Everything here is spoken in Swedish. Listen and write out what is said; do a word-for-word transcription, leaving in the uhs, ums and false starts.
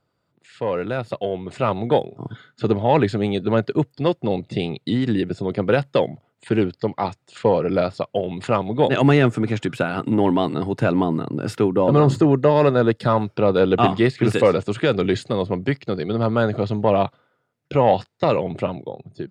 föreläsa om framgång. Ja. Så de har liksom inget, de har inte uppnått någonting i livet som de kan berätta om. Förutom att föreläsa om framgång. Nej, om man jämför med kanske typ så här Norrmannen, Hotellmannen, Stordalen. Ja, men om Stordalen eller Kamprad eller Bill ja, Gates skulle föreläsa, då skulle jag ändå lyssna någon som har byggt någonting. Men de här människorna som bara pratar om framgång. Typ